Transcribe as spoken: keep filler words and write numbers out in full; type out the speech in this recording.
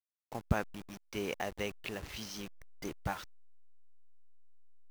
compatibilité avec la physique des parties.